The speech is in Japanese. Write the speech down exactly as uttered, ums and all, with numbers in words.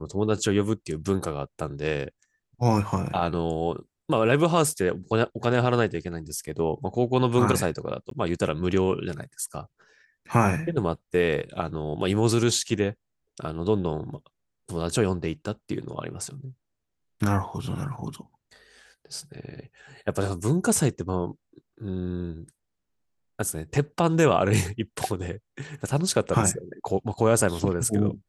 友達を呼ぶっていう文化があったんで、はいはい。あの、まあ、ライブハウスってお金、お金払わないといけないんですけど、まあ、高校の文化祭とかだと、まあ、言ったら無料じゃないですか。はい。っていうのもあって、あの、まあ、芋づる式で、あの、どんどん、まあ、友達を呼んでいったっていうのはありますよね。なるほど、なるほど。ですね。やっぱり文化祭って、まあ、うーん、ですね、鉄板ではある一方で、楽しかったんですよね。はい、こまあ、高野菜もそうですけど。